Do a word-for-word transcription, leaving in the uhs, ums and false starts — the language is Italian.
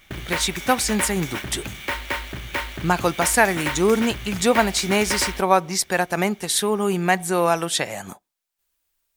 Precipitò senza indugio. Ma col passare dei giorni il giovane cinese si trovò disperatamente solo in mezzo all'oceano.